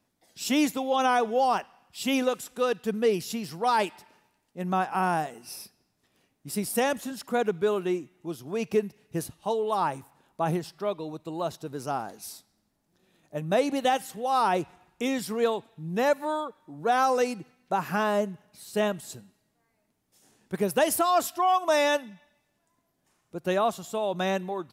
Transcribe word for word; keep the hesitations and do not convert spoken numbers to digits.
She's the one I want. She looks good to me. She's right in my eyes. You see, Samson's credibility was weakened his whole life by his struggle with the lust of his eyes. And maybe that's why Israel never rallied behind Samson. Because they saw a strong man, but they also saw a man more